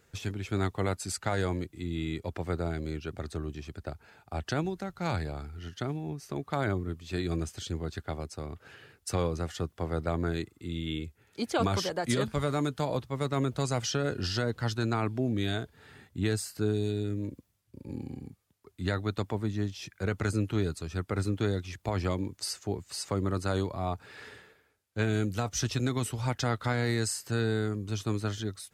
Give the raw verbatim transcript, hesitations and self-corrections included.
Właśnie byliśmy na kolacji z Kają i opowiadałem jej, że bardzo ludzi się pyta, a czemu ta Kaja? Że czemu z tą Kają robicie? I ona strasznie była ciekawa, co, co zawsze odpowiadamy. I, I co masz, odpowiadacie? I odpowiadamy to, odpowiadamy to zawsze, że każdy na albumie jest, yy, jakby to powiedzieć, reprezentuje coś, reprezentuje jakiś poziom w, sw- w swoim rodzaju, a Dla przeciętnego słuchacza Kaja jest, zresztą jak